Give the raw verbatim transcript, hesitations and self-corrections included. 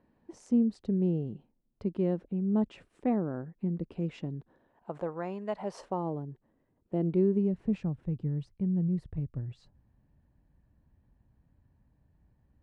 This seems to me to give a much fairer indication of the rain that has fallen than do the official figures in the newspapers.